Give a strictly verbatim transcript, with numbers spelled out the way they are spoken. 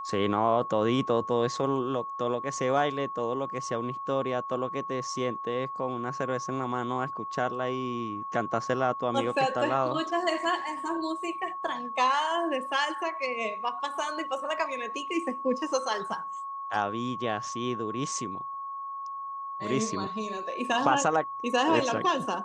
Sí, no, todito, todo eso, lo- todo lo que se baile, todo lo que sea una historia, todo lo que te sientes con una cerveza en la mano a escucharla y cantársela a tu O amigo que sea, está tú al lado. escuchas esas, esas músicas trancadas de salsa que vas pasando y pasa la camionetica y se escucha esa salsa. A Villa, sí, durísimo, Eh, durísimo. Imagínate. ¿Y sabes, ba- Pasa la... ¿y sabes bailar Exacto. salsa?